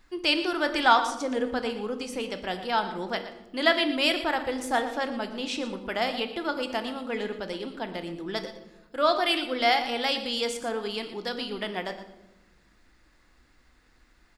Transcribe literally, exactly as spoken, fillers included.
தென் துருவத்தில் oxygen இருப்பதை உறுதி செய்த பிரக்யான் ரோவர் நிலவின் மேற்பரப்பில் சல்பர், மக்னீசியம் உட்பட எட்டு வகை தனிமங்கள் இருப்பதையும் கண்டறிந்துள்ளது. ரோவரில் உள்ள எல் ஐ பி எஸ் கருவியின் உதவியுடன் நட